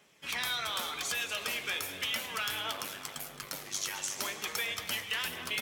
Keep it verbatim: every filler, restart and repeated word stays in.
Count on, it says I'll leave it, be around. It's just when you think you got me